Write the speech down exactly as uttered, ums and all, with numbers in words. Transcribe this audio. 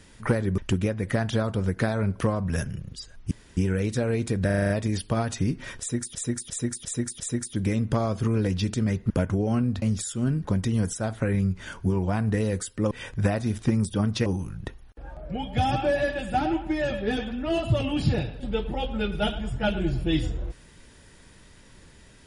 credible to get the country out of the current problems. He reiterated that his party seeks, seeks, seeks, seeks, seeks to gain power through legitimate, but warned change soon. Continued suffering will one day explode. That if things don't change. Mugabe and the ZANU P F have no solution to the problems that this country is facing.